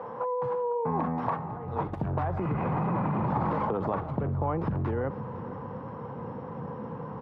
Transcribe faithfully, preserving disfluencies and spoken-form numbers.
Prices, so there's like Bitcoin, Ethereum.